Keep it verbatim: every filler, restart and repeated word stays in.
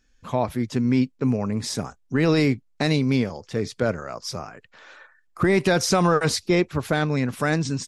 coffee to meet the morning sun. Really, any meal tastes better outside. Create that summer escape for family and friends and